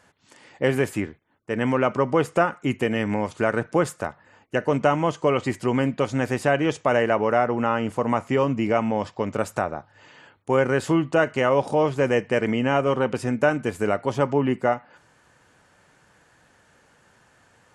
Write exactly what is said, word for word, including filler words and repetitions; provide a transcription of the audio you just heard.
Es decir, tenemos la propuesta y tenemos la respuesta. Ya contamos con los instrumentos necesarios para elaborar una información, digamos, contrastada. Pues resulta que a ojos de determinados representantes de la cosa pública,